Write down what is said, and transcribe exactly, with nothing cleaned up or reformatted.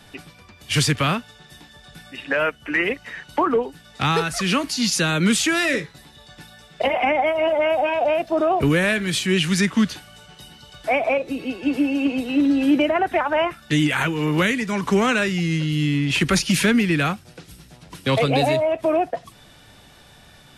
Je sais pas. Je l'ai appelé Polo. Ah, c'est gentil ça. Monsieur E. Eh, eh, eh, eh, eh, Polo. Ouais, monsieur E, je vous écoute. Eh, eh, il, il, il est là, le pervers. Et, ah, ouais, il est dans le coin, là. Il... Je sais pas ce qu'il fait, mais il est là. Il est en train de baiser. Eh, eh, Polo,